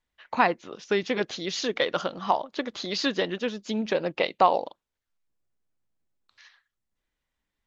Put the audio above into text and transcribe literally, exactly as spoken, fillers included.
筷子，所以这个提示给的很好，这个提示简直就是精准的给到了。